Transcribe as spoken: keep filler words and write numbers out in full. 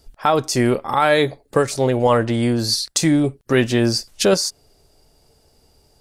how to. I personally wanted to use two bridges just